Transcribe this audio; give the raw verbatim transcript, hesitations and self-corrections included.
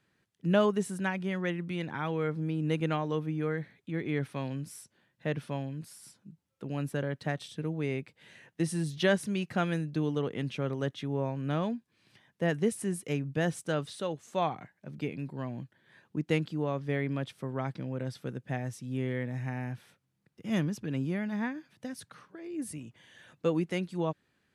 No, this is not getting ready to be an hour of me nigging all over your, your earphones, headphones, the ones that are attached to the wig. This is just me coming to do a little intro to let you all know that this is a best of so far of Getting Grown. We thank you all very much for rocking with us for the past year and a half. Damn, it's been a year and a half? That's crazy. But we thank you all.